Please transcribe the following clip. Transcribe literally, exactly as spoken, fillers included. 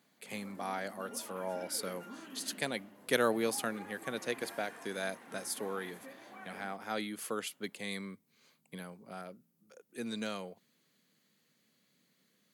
came by Arts for All. So just to kind of get our wheels turning here, kind of take us back through that that story of, you know, how, how you first became, you know, uh, in the know.